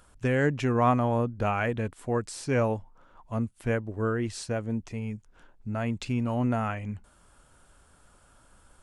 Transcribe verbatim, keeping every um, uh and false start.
There, Geronimo died at Fort Sill on February seventeenth, nineteen oh nine.